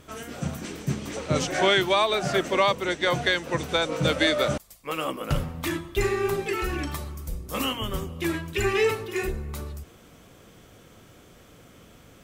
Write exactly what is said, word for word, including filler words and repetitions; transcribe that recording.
Acho que foi igual a si próprio, que é o que é importante na vida. Maná, maná. Maná, maná.